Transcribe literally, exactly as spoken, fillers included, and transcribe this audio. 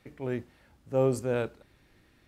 particularly those that